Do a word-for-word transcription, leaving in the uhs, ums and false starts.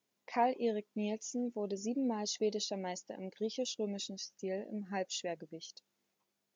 Karl-Erik Nielsen wurde siebenmal schwedischer Meister im griechisch-römischen Stil im Halbschwergewicht.